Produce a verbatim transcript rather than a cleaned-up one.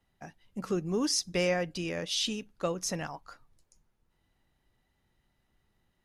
include moose, bear, deer, sheep, goats, and elk.